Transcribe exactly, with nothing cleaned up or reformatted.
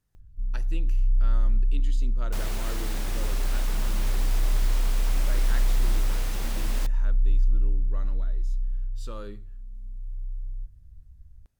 I think um, the interesting part about my room as well is at the moment is they actually are tending to have these little runaways. So